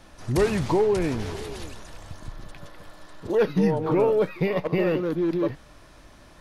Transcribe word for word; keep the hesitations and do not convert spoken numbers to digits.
Where are you going? Where are you going?